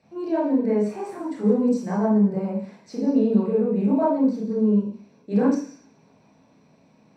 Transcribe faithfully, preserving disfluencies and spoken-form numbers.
생일이었는데 세상 조용히 지나갔는데 지금 이 노래로 위로받는 기분이 이런